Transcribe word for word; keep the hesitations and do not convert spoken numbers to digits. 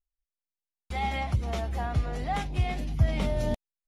Let it work, I'm looking for you.